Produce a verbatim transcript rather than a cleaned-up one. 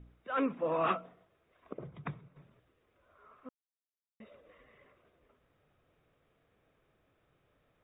Done for.